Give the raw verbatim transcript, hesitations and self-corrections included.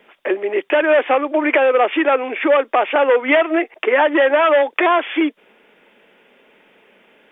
El Ministerio de Salud Pública de Brasil anunció el pasado viernes que ha llenado casi